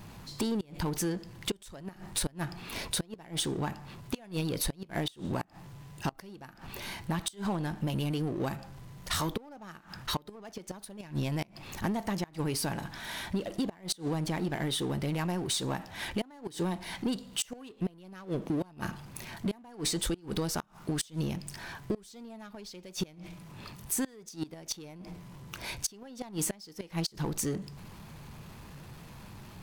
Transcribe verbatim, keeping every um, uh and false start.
第一年投资就存呐、啊、存呐、啊、存一百二十五万，第二年也存一百二十五万，好，可以吧？那之后呢，每年领五万，好多了吧？好多了吧，而且只要存两年呢，啊，那大家就会算了，你一百二十五万加一百二十五万等于两百五十万，两百五十万你除以每年拿五五万嘛，两百五十除以五多少？五十年，五十年拿回谁的钱？自己的钱。请问一下，你三十岁开始投资？